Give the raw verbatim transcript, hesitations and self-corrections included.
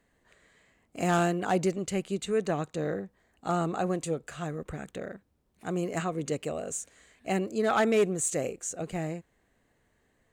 And I didn't take you to a doctor. Um, I went to a chiropractor. I mean, how ridiculous. And, you know, I made mistakes, okay?